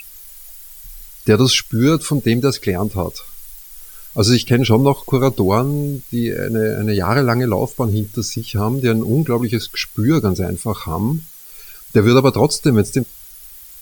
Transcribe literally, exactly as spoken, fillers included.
der das spürt, von dem, der es gelernt hat. Also ich kenne schon noch Kuratoren, die eine, eine jahrelange Laufbahn hinter sich haben, die ein unglaubliches Gespür ganz einfach haben. Der wird aber trotzdem, wenn du dem